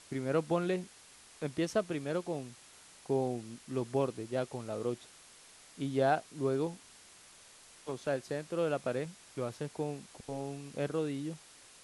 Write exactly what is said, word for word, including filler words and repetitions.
Primero ponle, empieza primero con, con los bordes, ya con la brocha. Y ya luego, o sea, el centro de la pared lo haces con, con el rodillo